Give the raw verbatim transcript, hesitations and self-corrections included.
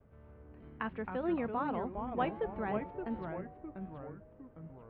After filling your bottle, wipe the threads and thread.